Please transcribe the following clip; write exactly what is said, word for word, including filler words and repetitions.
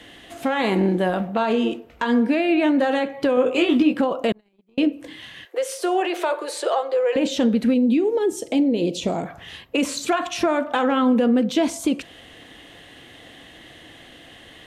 Friend by Hungarian director Ildikó Eneidi, the story focuses on the relation between humans and nature. It's structured around a majestic